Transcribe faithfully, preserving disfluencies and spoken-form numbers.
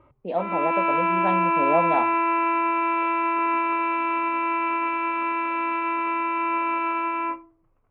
Thì ông thấy là tôi có nên kinh doanh như thế không nhở?